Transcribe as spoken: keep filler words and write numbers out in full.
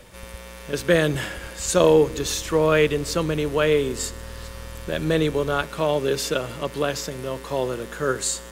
has been so destroyed in so many ways that many will not call this a, a blessing, they'll call it a curse.